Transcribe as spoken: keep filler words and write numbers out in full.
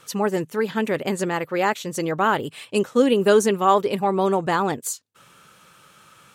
It's more than three hundred enzymatic reactions in your body, including those involved in hormonal balance.